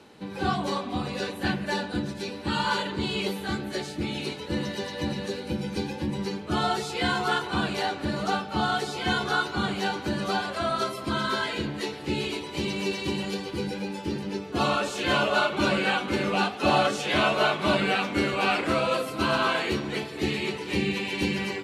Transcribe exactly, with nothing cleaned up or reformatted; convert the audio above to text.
Koło moje zagradoczki harni sące świty. Posiała moja była, posiała moja była rozmaite kwity. Posiała moja była, posiała moja była rozmaite kwity.